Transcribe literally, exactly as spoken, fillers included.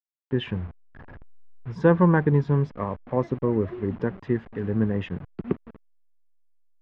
addition. Several mechanisms are possible with reductive elimination.